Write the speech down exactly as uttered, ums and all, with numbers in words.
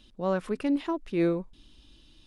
Well, if we can help you,